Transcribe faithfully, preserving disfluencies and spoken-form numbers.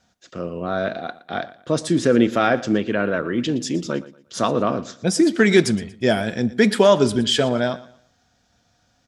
So I, I, I plus two seventy-five to make it out of that region seems like solid odds. That seems pretty good to me. Yeah. And Big twelve has been showing out.